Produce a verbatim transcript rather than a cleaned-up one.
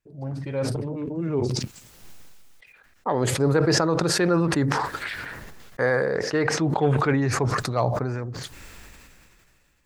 uma inspiração no, no jogo. Ah, mas podemos é pensar noutra cena do tipo. Uh, quem é que tu convocarias para Portugal, por exemplo?